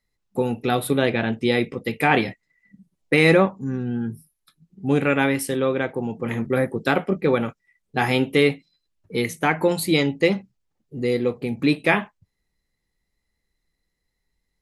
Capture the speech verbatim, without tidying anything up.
con cláusula de garantía hipotecaria, pero mm, muy rara vez se logra como por ejemplo ejecutar porque bueno, la gente está consciente de lo que implica